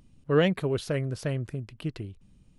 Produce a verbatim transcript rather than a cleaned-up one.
Warenka was saying the same thing to Kitty.